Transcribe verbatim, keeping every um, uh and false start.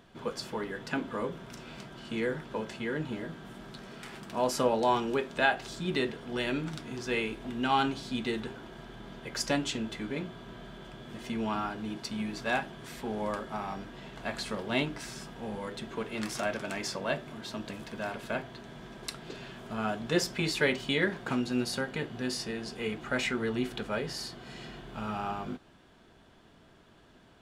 puts for your temp probe here, both here and here. Also, along with that heated limb is a non-heated extension tubing, if you want need to use that for um, extra length or to put inside of an isolette or something to that effect. Uh, this piece right here comes in the circuit. This is a pressure relief device. Um,